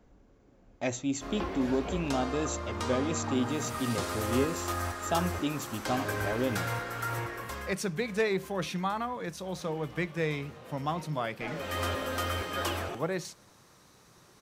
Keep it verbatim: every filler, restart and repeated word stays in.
As we speak to working mothers at various stages in their careers, some things become apparent. It's a big day for Shimano, it's also a big day for mountain biking. What is